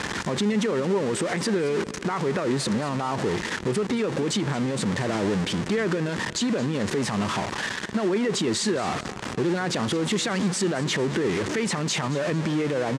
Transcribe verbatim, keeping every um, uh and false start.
哦，今天就有人问我说，哎，这个拉回到底是什么样的拉回？我说，第一个，国际盘没有什么太大的问题；第二个呢，基本面也非常的好。那唯一的解释啊，我就跟他讲说，就像一支篮球队非常强的 N B A 的篮